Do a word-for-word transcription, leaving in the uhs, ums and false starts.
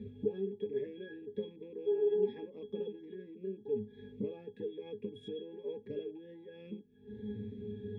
وأنتم حينئذ تنظرون نحن أقرب إليه منكم ولكن لا تبصرون أو كلويان